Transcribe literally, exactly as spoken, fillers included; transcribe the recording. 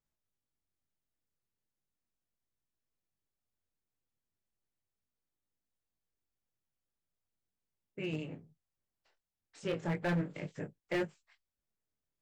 Sí, sí, exactamente. Es, es